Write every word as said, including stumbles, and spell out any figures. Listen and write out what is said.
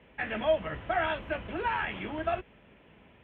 Hand them over, or I'll supply you with a...